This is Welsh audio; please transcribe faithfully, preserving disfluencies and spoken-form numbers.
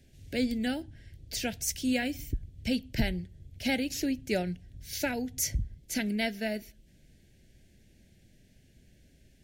Beuno, Trotskiaeth, Peipen, Cerrig Llwydion, Ffawt, Tangnefedd.